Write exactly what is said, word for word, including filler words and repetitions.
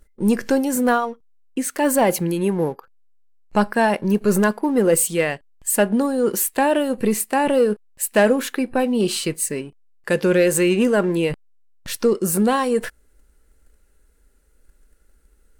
никто не знал и сказать мне не мог, пока не познакомилась я с одною старою-престарою старушкой-помещицей, которая заявила мне, что знает